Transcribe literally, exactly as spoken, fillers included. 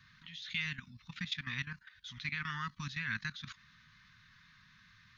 Industriels ou professionnels sont également imposés à la taxe foncière.